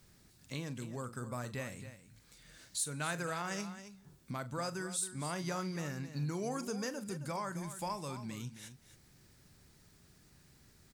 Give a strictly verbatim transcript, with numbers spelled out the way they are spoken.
and a worker by day. So neither I, my brothers, my young men, nor the men of the guard who followed me